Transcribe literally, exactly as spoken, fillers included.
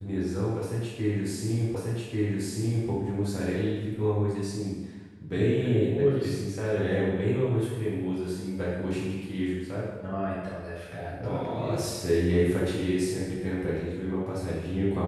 Parmesão, bastante queijo sim, bastante queijo sim, um pouco de mussarela, ele fica um arroz assim, bem daquele assim, Cremoso. sabe? É, bem um arroz cremoso, assim, vai com gostinho de queijo, sabe? Não, então deve ficar top mesmo. Nossa, e aí fatiei assim a picanha pra gente, foi uma passadinha com